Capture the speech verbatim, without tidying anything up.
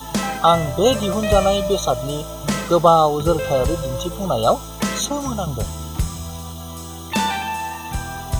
आं बे दिहुनजानाय बेसादनि गोबाव जोरथायारि दिन्थिफुंनायाव सोमोनांदों।